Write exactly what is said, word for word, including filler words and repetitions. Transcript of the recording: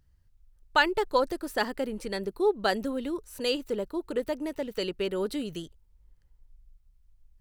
పంట కోతకు సహకరించినందుకు బంధువులు, స్నేహితులకు కృతజ్ఞతలు తెలిపే రోజు ఇది.